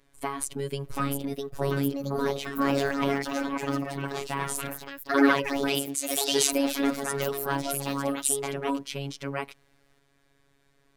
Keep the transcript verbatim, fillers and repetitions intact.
Fast-moving plane, moving plane, much higher, higher, much faster. Unlike planes, the station has no flashing lights and won't change direction.